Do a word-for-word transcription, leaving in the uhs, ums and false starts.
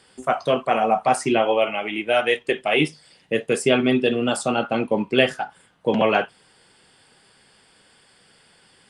factor para la paz y la gobernabilidad de este país, especialmente en una zona tan compleja como la